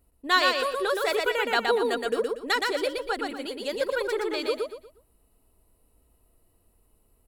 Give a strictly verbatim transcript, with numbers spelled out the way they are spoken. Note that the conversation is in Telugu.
నా అకౌంట్లో సరిపడా డబ్బు ఉన్నప్పుడు నా చెల్లింపు పరిమితిని ఎందుకు పెంచడం లేదు?